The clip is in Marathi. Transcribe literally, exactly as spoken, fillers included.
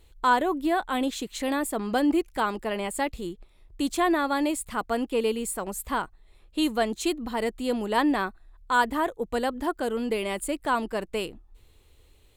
आरोग्य आणि शिक्षणासंबंधित काम करण्यासाठी तिच्या नावाने स्थापन केलेली संस्था ही वंचित भारतीय मुलांना आधार उपलब्ध करून देण्याचे काम करते.